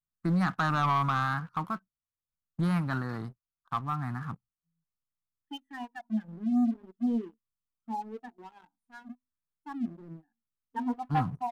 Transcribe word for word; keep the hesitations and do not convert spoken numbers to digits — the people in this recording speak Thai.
ทีเนี้ยไปไปมาๆเขาก็แย่งกันเลยครับว่าไงนะครับคล้ายๆกับหนังเรื่องนึงที่เขาแบบว่าสร้างสร้างเหมือนเดิมอะแล้วเขาก็อืม ป๊อป